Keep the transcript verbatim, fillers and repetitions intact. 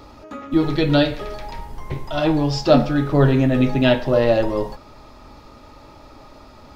You have a good night. I will stop the recording, and anything I play, I will